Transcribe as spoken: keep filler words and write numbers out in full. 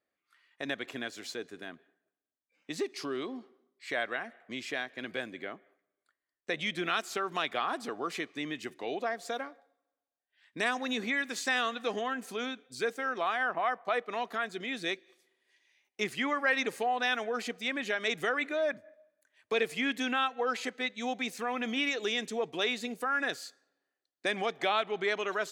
And Nebuchadnezzar said to them, "Is it true, Shadrach, Meshach, and Abednego, that you do not serve my gods or worship the image of gold I have set up? Now when you hear the sound of the horn, flute, zither, lyre, harp, pipe, and all kinds of music, if you are ready to fall down and worship the image I made, very good. But if you do not worship it, you will be thrown immediately into a blazing furnace. Then what God will be able to